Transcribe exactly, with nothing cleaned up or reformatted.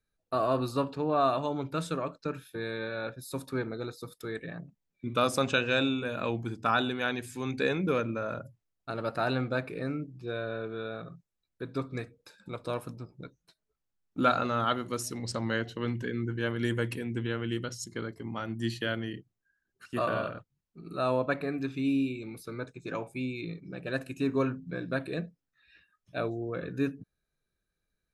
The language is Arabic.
اه اه بالظبط، هو هو منتشر اكتر في في السوفت وير، مجال السوفت وير يعني. انت اصلا شغال او بتتعلم يعني في فرونت اند ولا؟ انا بتعلم باك اند آه، بالدوت نت، لو بتعرف الدوت نت. لا انا عارف بس المسميات، فرونت اند بيعمل ايه، باك اند بيعمل ايه، بس كده لكن ما عنديش يعني فيها. اه لا، هو باك اند فيه مسميات كتير، او فيه مجالات كتير جوه الباك اند، او